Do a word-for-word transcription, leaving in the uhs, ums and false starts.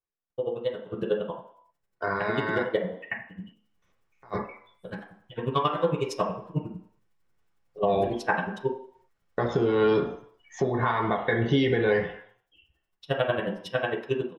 Ngomongnya bener kok. Tapi itu Ah, yangครับอย่างน้อยก็มีสองทุ่มลอ๋องถึงสามทุ่มก็คือ full time แบบเต็มที่ไปเลยใช่ไหมใช่คือ